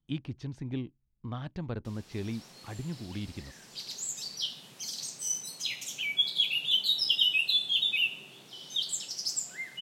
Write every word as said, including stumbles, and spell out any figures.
ഈ കിച്ചൺ സിങ്കിൽ നാറ്റം പരത്തുന്ന ചെളി അടിഞ്ഞുകൂടിയിരിക്കുന്നു.